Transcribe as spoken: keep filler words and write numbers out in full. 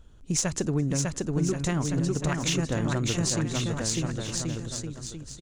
He sat at the window, he sat at the window, looked out into the black shadows under the sea.